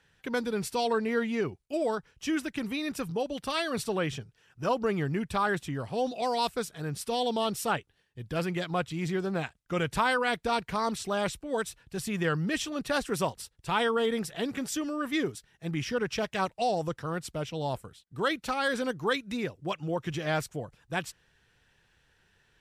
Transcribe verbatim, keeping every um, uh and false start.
Recommended installer near you, or choose the convenience of mobile tire installation. They'll bring your new tires to your home or office and install them on site. It doesn't get much easier than that. Go to Tire Rack dot com slash sports to see their Michelin test results, tire ratings, and consumer reviews, and be sure to check out all the current special offers. Great tires and a great deal. What more could you ask for? That's